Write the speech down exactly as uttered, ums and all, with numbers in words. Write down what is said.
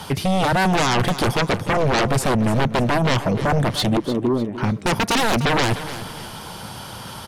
ที่เรื่องราวที่เกี่ยวข้องกับหุ้นร้อยเปอร์เซ็นต์เนี่ยมันเป็นเรื่องราวของหุ้นกับชีวิตเราด้วยนะครับเราก็จะได้เห็นประวัติ